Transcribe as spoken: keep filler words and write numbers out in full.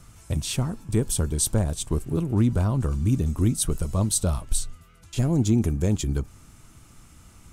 and sharp dips are dispatched with little rebound or meet and greets with the bump stops, challenging convention to